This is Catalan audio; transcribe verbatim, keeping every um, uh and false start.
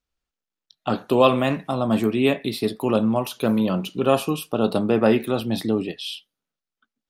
Actualment a la majoria hi circulen molts camions grossos però també vehicles més lleugers.